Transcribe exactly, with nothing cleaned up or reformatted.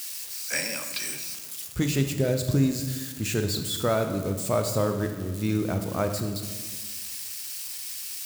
Damn, dude. Appreciate you guys. Please be sure to subscribe, leave a five-star written review, Apple iTunes.